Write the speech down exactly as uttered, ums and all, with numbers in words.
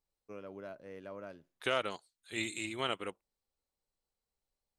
labura- eh, laboral. Claro, y, y bueno, pero